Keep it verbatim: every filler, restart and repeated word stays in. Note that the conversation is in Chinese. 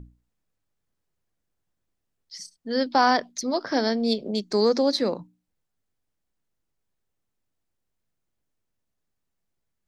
十八，怎么可能你？你读了多久？